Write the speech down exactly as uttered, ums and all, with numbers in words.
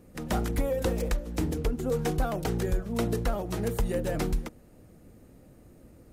Control the town, we rule the town, we no fear them.